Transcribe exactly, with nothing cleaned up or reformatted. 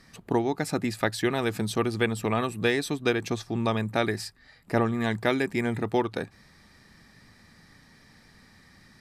provoca satisfacción a defensores venezolanos de esos derechos fundamentales. Carolina Alcalde tiene el reporte.